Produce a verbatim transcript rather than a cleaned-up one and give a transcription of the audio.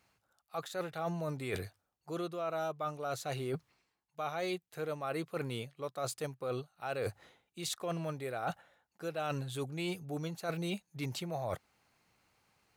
अक्षरधाम मन्दिर, गुरुद्वारा बांग्ला साहिब, बाहाइ धोरोमारिफोरनि लटास टेम्पल आरो इस्कन मन्दिरा गोदान जुगनि बुमिनसारनि दिन्थिमहर।